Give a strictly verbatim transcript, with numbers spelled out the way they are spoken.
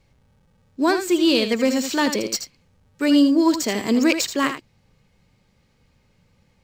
Once a year the river flooded, bringing water and rich black